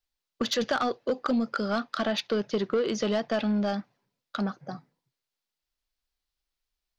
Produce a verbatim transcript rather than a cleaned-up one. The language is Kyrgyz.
Учурда ал У К М Кга караштуу тергөө изоляторунда камакта.